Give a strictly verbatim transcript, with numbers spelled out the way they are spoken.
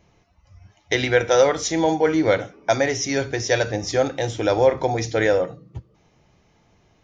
El libertador Simón Bolívar ha merecido especial atención en su labor como historiador.